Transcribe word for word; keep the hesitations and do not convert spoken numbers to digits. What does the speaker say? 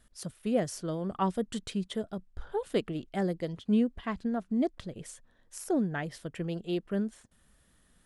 Sophia Sloane offered to teach her a perfectly elegant new pattern of necklace, so nice for trimming aprons.